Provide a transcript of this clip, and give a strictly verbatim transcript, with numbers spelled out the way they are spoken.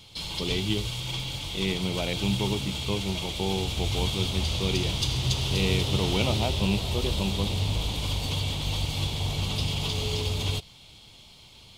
colegio. Eh, me parece un poco chistoso, un poco jocoso esa historia. Eh, pero bueno, ajá, son historias, son cosas.